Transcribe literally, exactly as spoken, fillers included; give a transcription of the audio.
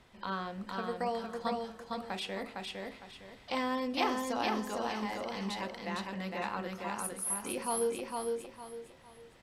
um, CoverGirl um, clump, clump pressure, pressure, and yeah, and, so yeah, I will go so ahead, go ahead and check and back check when I get out of class, see how those, see how those,